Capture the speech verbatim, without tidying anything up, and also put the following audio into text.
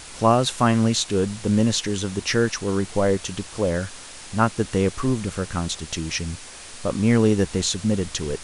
Clause finally stood, the ministers of the church were required to declare, not that they approved of her constitution, but merely that they submitted to it.